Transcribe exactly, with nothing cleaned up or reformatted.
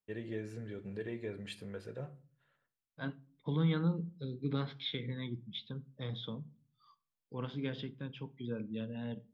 Yeri gezdim diyordun. Nereye gezmiştin mesela? Ben Polonya'nın e, Gdansk şehrine gitmiştim en son. Orası gerçekten çok güzeldi. Yani eğer